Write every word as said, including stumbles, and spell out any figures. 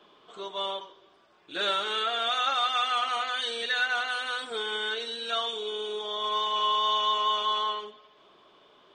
أكبر لا إله إلا الله